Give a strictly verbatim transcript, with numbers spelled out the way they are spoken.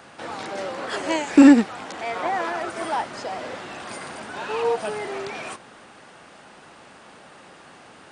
And there is the light show. Oh, pretty.